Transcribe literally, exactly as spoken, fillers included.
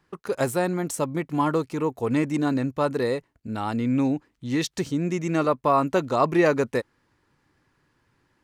Work assignment submit ಮಾಡೋಕಿರೋ ಕೊನೇ ದಿನ ನೆನ್ಪಾದ್ರೆ ನಾನಿನ್ನೂ ಎಷ್ಟ್ ಹಿಂದಿದೀನಲಪ್ಪ ಅಂತ ಗಾಬ್ರಿ ಆಗತ್ತೆ.